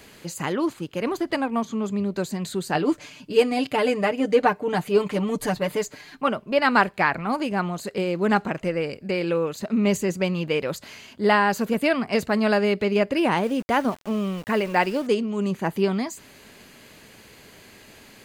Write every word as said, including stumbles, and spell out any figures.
salud, y queremos detenernos unos minutos en su salud y en el calendario de vacunación que muchas veces, bueno, viene a marcar, ¿no? Digamos, eh, buena parte de, de los meses venideros. La Asociación Española de Pediatría ha editado un calendario de inmunizaciones